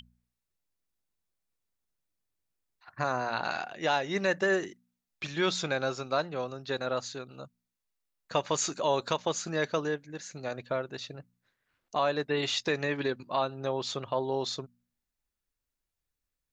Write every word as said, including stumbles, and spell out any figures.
Ha, ya yine de biliyorsun en azından ya onun jenerasyonunu. Kafası o kafasını yakalayabilirsin yani kardeşini. Ailede işte ne bileyim anne olsun, hala olsun.